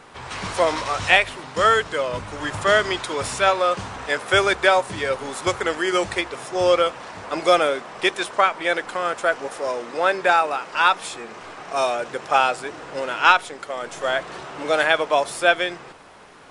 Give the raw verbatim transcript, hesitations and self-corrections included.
from an actual bird dog who referred me to a seller in Philadelphia who's looking to relocate to Florida. I'm gonna get this property under contract with a one dollar option uh, deposit on an option contract. I'm gonna have about seven